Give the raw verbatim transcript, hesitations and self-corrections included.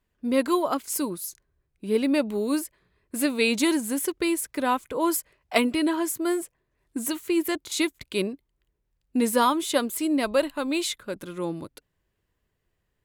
مےٚ گوٚو افسوس ییٚلہ مےٚ بوٗز ز وییجر زٕ سپیس کرافٹ اوس انٹینا ہس منٛز زٕ فیصد شفٹ کِنۍ نظام شمسی نیبر ہمیشہٕ خٲطرٕ روومت۔